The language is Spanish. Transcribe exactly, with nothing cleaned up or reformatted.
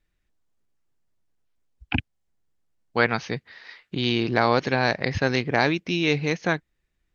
Bueno, sí. Y la otra, esa de Gravity, es esa.